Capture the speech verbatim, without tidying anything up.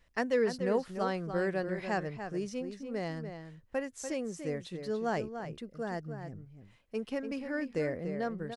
And there is, and there no, is no flying bird, bird under heaven, heaven pleasing, pleasing to man, man but it but sings, it sings there to delight and to gladden, and to gladden him, him, and can and be can heard, heard there in Numbers